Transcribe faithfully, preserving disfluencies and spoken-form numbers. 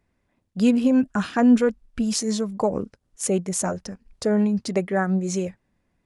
"Give him a hundred pieces of gold," said the Sultan, turning to the Grand Vizier.